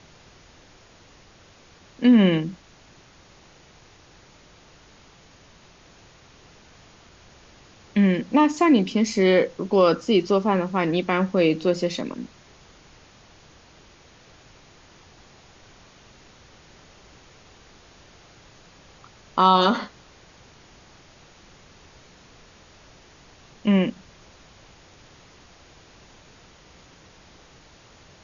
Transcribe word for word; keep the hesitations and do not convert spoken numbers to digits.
嗯。嗯，那像你平时如果自己做饭的话，你一般会做些什么呢？啊，嗯